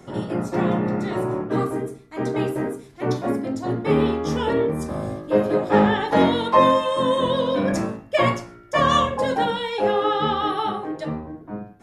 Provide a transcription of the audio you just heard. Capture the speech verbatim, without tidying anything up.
He instructors, parsons and masons and hospital matrons. If you have a boat, get down to the yard.